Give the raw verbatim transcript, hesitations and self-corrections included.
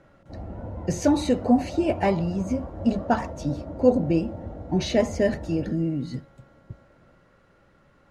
Sans se confier à Lise, il partit, courbé, en chasseur qui ruse.